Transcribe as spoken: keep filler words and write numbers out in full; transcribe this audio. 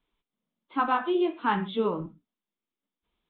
طبقه پنجم